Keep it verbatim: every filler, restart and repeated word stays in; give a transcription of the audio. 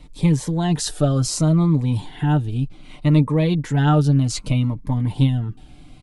His legs fell suddenly heavy, and a great drowsiness came upon him.